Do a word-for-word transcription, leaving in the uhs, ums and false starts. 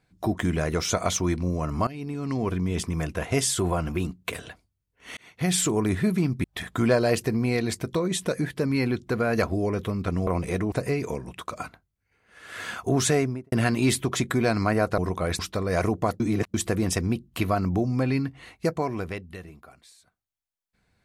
Kukylä, jossa asui muuan mainio nuori mies nimeltä Hessu van Winckel. Hessu oli hyvin pitty. Kyläläisten mielestä toista yhtä miellyttävää ja huoletonta nuoron edusta ei ollutkaan. Useimmiten hän istuksi kylän majataurukaiskustalla ja rupatti ystäviensä Mikki van Bummelin ja Polle Vedderin kanssa.